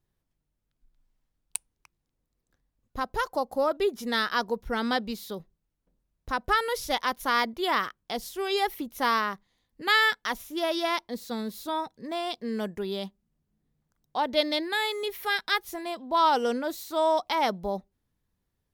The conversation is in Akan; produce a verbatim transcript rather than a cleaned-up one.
Papa kɔkɔɔ bi gyina agoprama bi so. Papa no hyɛ atade a soro yɛ fitaa na aseɛ yɛ nsonson ne nnodoeɛ. Ɔde ne nan nifa atene bɔɔlo no so rebɔ.